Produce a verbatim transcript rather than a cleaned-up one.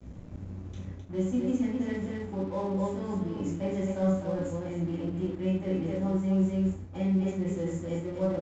The city center could also be expanded southwards and be integrated with housing and businesses as the